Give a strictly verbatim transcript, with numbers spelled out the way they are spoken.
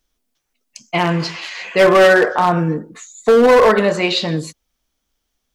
And there were um, four organizations